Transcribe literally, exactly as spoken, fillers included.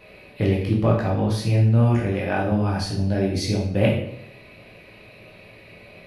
El equipo acabó siendo relegado a Segunda División B.